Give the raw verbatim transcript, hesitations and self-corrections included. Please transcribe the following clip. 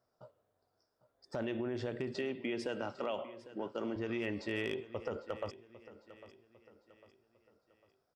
स्थानिक गुन्हे शाखेचे पी एस आय धाकराव व कर्मचारी यांचे पथक तपास